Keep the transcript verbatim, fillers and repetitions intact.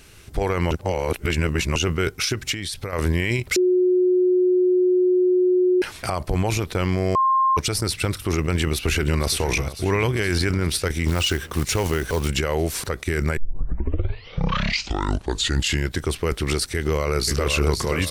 po remoncie, o, no, żeby szybciej, sprawniej, a pomoże temu nowoczesny sprzęt, który będzie bezpośrednio na sorze. Urologia jest jednym z takich naszych kluczowych oddziałów, takie naj... pacjenci nie tylko z powiatu brzeskiego, ale z dalszych okolic.